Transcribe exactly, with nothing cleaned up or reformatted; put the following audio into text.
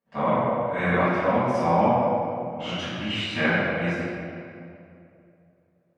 To y, łatwo, co rzeczywiście jest